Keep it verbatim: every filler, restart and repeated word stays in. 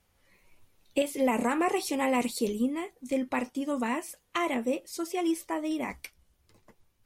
Es la rama regional argelina del Partido Baaz Árabe Socialista de Irak.